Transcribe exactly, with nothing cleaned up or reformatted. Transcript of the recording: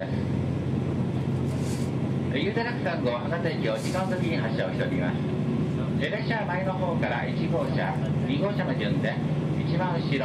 ゆうたらくさん号博多駅を時間ときに発車をしております。列車は前の方からいち号車、に号車の順で一番後ろ